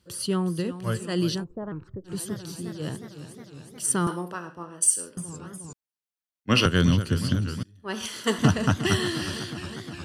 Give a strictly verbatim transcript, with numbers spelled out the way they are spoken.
option de, puis ouais. ça, les gens savent un petit peu plus où qui, euh, qui s'en vont par rapport à ça. Moi, j'aurais une autre question. Oui.